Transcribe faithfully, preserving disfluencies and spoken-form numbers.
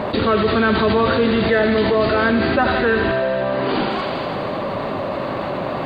کار بکنم، هوا خیلی گرم و واقعا سخته.